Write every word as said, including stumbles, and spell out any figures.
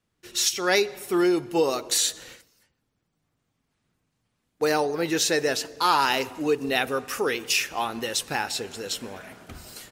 straight through books, well, let me just say this. I would never preach on this passage this morning.